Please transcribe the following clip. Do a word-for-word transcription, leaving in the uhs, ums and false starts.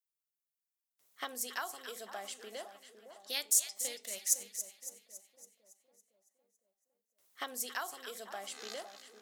Haben Sie auch Ihre Beispiele? Jetzt Filmtexten. Haben Sie auch Ihre Beispiele?